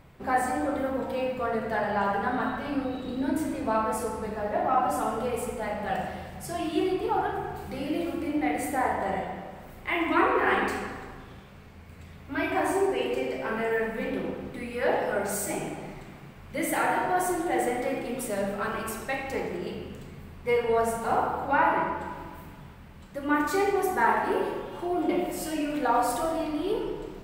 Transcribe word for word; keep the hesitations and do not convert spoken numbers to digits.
Cousin ಕೊಟ್ಟಿರೋ bouquet ಇಟ್ಕೊಂಡಿರ್ತಾಳಲ್ಲ ಅದನ್ನ ಮತ್ತೆ ಇನ್ನೊಂದ್ಸತಿ ವಾಪಸ್ ಹೋಗ್ಬೇಕಾದ್ರೆ ವಾಪಸ್ ಅವನಿಗೆ ಎಸಿತಾ ಇರ್ತಾಳೆ. ಸೊ ಈ ರೀತಿ ಅವರು ಡೈಲಿ ರೂಟೀನ್ ನಡೆಸ್ತಾ ಇರ್ತಾರೆ. And one night my cousin weighted under a window to here Har Singh. This other person presented himself unexpectedly. There was a quarrel. The Merchant was badly wounded. So ಇವ್ರ ಲವ್ ಸ್ಟೋರಿಯಲ್ಲಿ